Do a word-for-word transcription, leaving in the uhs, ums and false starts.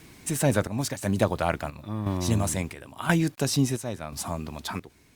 シンセサイザーとかもしかしたら見たことあるかもしれませんけども、ああいったシンセサイザーのサウンドもちゃんと